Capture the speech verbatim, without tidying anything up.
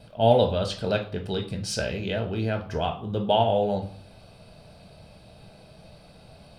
all of us collectively can say, yeah, we have dropped the ball